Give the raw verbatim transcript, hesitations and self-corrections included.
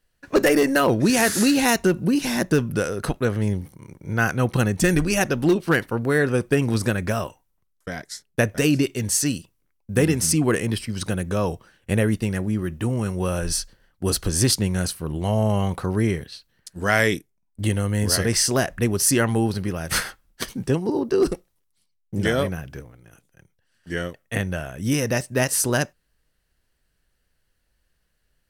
But they didn't know. We had we had the we had the, the I mean, not no pun intended. We had the blueprint for where the thing was gonna go. Facts. That Facts. They didn't see. They mm-hmm. didn't see where the industry was gonna go, and everything that we were doing was was positioning us for long careers. Right. You know what I mean? Right. So they slept. They would see our moves and be like, "Them little dude." No, yep. They're not doing nothing. Yeah. And uh, yeah, that's that slept.